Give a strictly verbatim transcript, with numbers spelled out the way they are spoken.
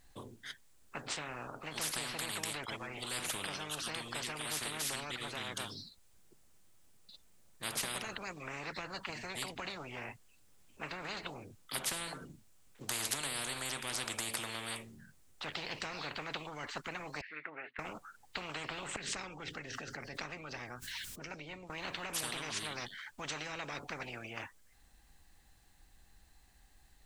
अच्छा, नहीं तुम उस तो टाइम पे इसीलिए तुम मैंने देखो भाई, इम्प्लीमेंट होना है कसम उसको, से तो वो कसम पूरा से तुम्हें सोल्यूशन बहुत मेरे मजा को आएगा। मिलेगा। अच्छा, अच्छा। पता है तुम्हें मेरे पास ना केसरी टू पड़ी हुई है, मैं तुम्हें भेज दूँ? अच्छा, भेज दो ना यार, ये मेरे पास अभी देख लूंगा मैं। अच्छा ठीक है, एक काम करता हूँ, मैं तुमको व्हाट्सएप पे ना वो केसरी टू भेजता हूँ, तुम देख लो, फिर शाम को इस पर डिस्कस करते हैं, काफी मजा आएगा। मतलब ये मूवी ना थोड़ा चलो। मोटिवेशनल है, वो जलियांवाला बाग पे बनी हुई है।